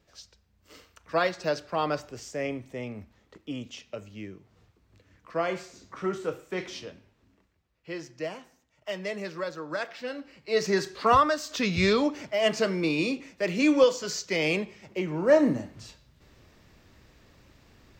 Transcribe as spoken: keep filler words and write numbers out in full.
Christ has promised the same thing to each of you. Christ's crucifixion, his death, and then his resurrection is his promise to you and to me that he will sustain a remnant.